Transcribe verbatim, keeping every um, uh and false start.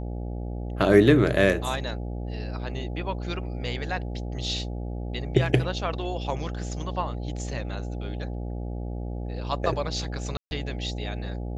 Ha öyle mi? Evet. Aynen. Ee, hani bir bakıyorum meyveler bitmiş. Benim bir arkadaş vardı, o hamur kısmını falan hiç sevmezdi böyle. Ee, hatta bana şakasına şey demişti yani.